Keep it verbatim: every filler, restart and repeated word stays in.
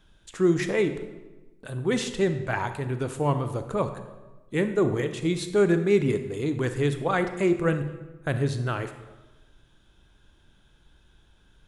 true shape, and wished him back into the form of the cook, in the which he stood immediately with his white apron and his knife.